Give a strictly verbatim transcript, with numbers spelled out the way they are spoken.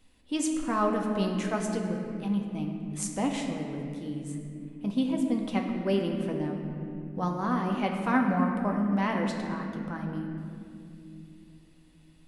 He's proud of being trusted with anything, especially with keys, and he has been kept waiting for them, while I had far more important matters to occupy me.